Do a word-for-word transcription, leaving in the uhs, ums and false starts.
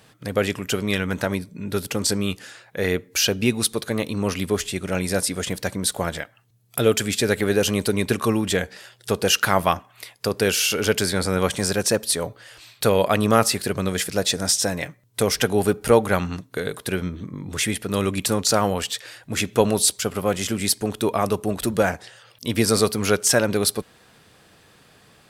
najbardziej kluczowymi elementami dotyczącymi przebiegu spotkania i możliwości jego realizacji właśnie w takim składzie. Ale oczywiście takie wydarzenie to nie tylko ludzie, to też kawa, to też rzeczy związane właśnie z recepcją, to animacje, które będą wyświetlać się na scenie, to szczegółowy program, który musi mieć pewną logiczną całość, musi pomóc przeprowadzić ludzi z punktu A do punktu B. I wiedząc o tym, że celem tego spotkania